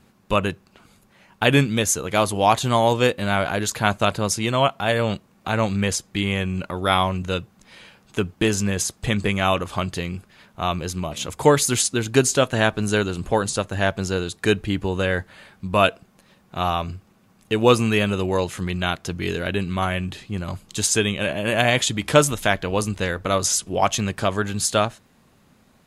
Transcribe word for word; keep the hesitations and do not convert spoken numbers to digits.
but it, I didn't miss it. Like, I was watching all of it, and I, I just kind of thought to myself, you know what? I don't, I don't miss being around the, the business pimping out of hunting um, as much. Of course, there's, there's good stuff that happens there. There's important stuff that happens there. There's good people there, but um, it wasn't the end of the world for me not to be there. I didn't mind, you know, just sitting. And I actually, because of the fact I wasn't there, but I was watching the coverage and stuff.